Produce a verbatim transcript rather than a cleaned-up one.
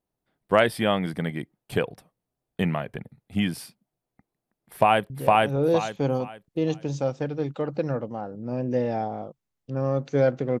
Bryce Young is going to get killed, in my opinion. He's five, Ya, five, entonces, five, pero five, tienes five. pensado hacer del corte normal, no el de ah, no quedarte con el